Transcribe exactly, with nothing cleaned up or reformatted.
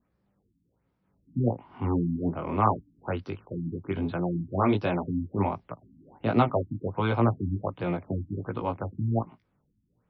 いや、うん、なんだろうな、快適化にできるんじゃないのかなみたいな話もあった。いや、なんか、結構そういう話になったような気もするけど、私は